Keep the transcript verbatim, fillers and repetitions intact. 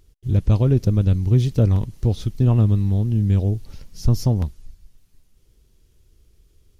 La parole est à Madame Brigitte Allain, pour soutenir l'amendement numéro cinq cent vingt.